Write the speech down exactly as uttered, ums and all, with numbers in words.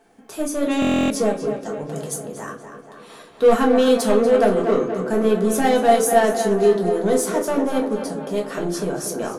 태세를 유지하고 있다고 밝혔습니다. 또 한미 정보당국은 북한의 미사일 발사 준비 동향을 사전에 포착해 감시해왔으며